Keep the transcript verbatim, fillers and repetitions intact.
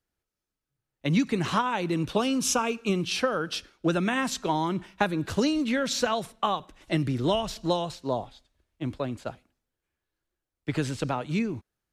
And you can hide in plain sight in church with a mask on, having cleaned yourself up, and be lost, lost, lost in plain sight. Because it's about you.